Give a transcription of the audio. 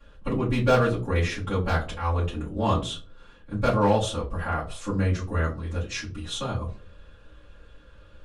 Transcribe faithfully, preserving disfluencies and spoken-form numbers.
But it would be better that Grace should go back to Allington at once, and better also, perhaps, for Major Grantly that it should be so.